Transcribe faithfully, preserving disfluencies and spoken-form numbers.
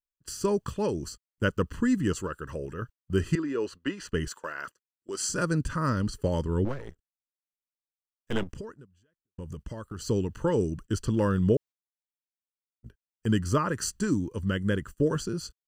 so close that the previous record holder, the Helios B spacecraft, was seven times farther away. An important objective of the Parker Solar Probe is to learn more an exotic stew of magnetic forces,